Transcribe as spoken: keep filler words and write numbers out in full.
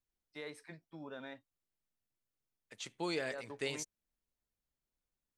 ter a escritura, né? É tipo, é, tem